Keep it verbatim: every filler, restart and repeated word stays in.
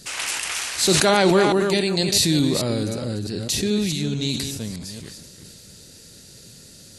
So, Guy, we're, we're getting into uh, uh, two unique things here.